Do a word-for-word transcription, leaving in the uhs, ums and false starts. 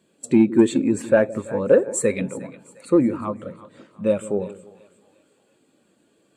First equation is factor for a second one. So you have to write. Therefore,